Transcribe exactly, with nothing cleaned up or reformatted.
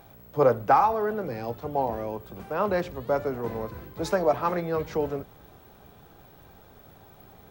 Put a dollar in the mail tomorrow to the Foundation for Beth Israel Norris. Just think about how many young children